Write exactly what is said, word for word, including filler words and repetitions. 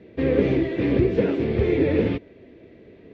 Just beat it.